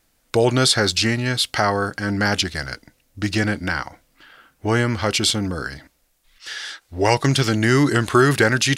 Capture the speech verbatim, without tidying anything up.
Boldness has genius, power, and magic in it. Begin it now. William Hutchison Murray. Welcome to the new Improved Energy